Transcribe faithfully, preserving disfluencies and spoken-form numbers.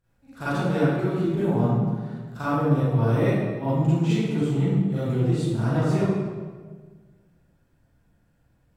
가천대학교 김병원 감염내과의 엄중식 교수님 연결되어 있습니다. 안녕하세요.